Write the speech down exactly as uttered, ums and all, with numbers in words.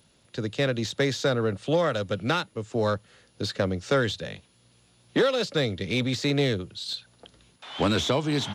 to the Kennedy Space Center in Florida, but not before this coming Thursday. You're listening to A B C News. When the Soviets